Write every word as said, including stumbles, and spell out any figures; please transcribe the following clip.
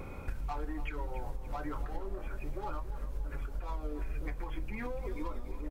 haber hecho varios podios, así que bueno, el resultado es, es positivo y bueno,